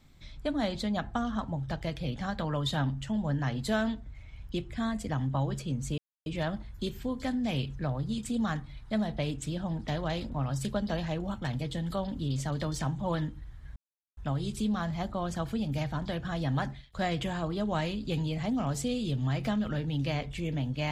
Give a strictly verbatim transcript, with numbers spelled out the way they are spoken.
因為進入巴克穆特嘅其他道路上充滿泥漿。葉卡捷林堡前市長葉夫根尼羅伊茲曼因為被指控詆毀俄羅斯軍隊喺烏克蘭嘅進攻而受到審判。羅伊茲曼係一個受歡迎嘅反對派人物，佢係最後一位仍然喺俄羅斯而唔喺監獄裏面嘅著名嘅